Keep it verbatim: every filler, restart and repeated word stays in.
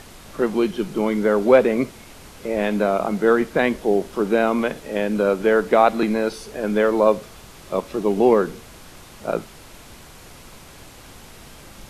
privilege of doing their wedding, and uh, I'm very thankful for them and uh, their godliness and their love uh, for the Lord. Uh,